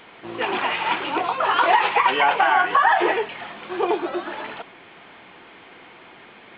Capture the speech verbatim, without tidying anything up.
Kaya tayo.